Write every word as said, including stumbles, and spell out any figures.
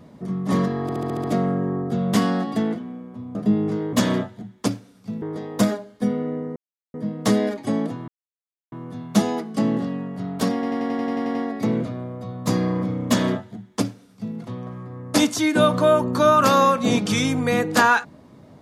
一度心に決めた